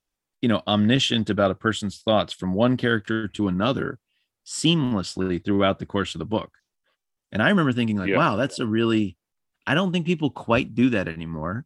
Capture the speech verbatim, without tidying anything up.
you know, omniscient about a person's thoughts from one character to another seamlessly throughout the course of the book. And I remember thinking like, yeah. wow, that's a really, I don't think people quite do that anymore.